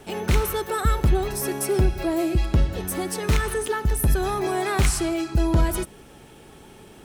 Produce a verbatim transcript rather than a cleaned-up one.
Getting closer, but I'm closer to break. The tension rises like a storm when I shake the wisest.